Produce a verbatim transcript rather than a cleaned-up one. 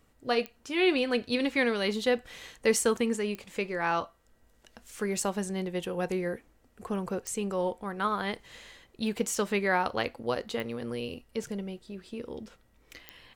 Like, do you know what I mean? Like, even if you're in a relationship, there's still things that you can figure out for yourself as an individual, whether you're quote unquote single or not. You could still figure out like what genuinely is going to make you healed.